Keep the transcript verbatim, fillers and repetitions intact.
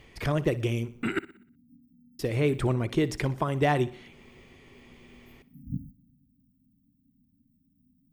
It's kind of like that game. Say, hey, to one of my kids, come find daddy.